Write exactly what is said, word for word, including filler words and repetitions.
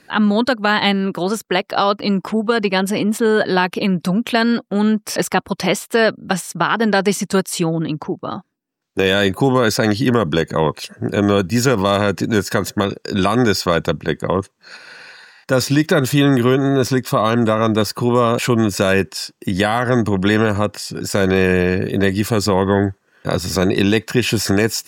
Am Montag war ein großes Blackout in Kuba. Die ganze Insel lag im Dunkeln und es gab Proteste. Was war denn da die Situation in Kuba? Naja, in Kuba ist eigentlich immer Blackout. Nur dieser war halt jetzt ganz mal landesweiter Blackout. Das liegt an vielen Gründen. Es liegt vor allem daran, dass Kuba schon seit Jahren Probleme hat, seine Energieversorgung, also sein elektrisches Netz